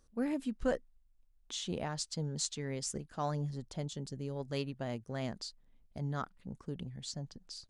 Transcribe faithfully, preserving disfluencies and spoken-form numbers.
Where have you put—" she asked him mysteriously, calling his attention to the old lady by a glance, and not concluding her sentence.